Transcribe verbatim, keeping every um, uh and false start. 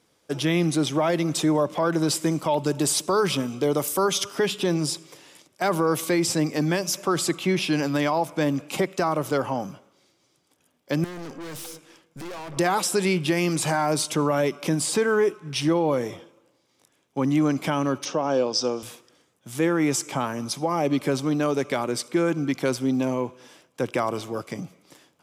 that James is writing to are part of this thing called the dispersion. They're the first Christians ever facing immense persecution, and they all have been kicked out of their home. And then with the audacity James has to write, consider it joy when you encounter trials of various kinds. Why? Because we know that God is good and because we know that God is working.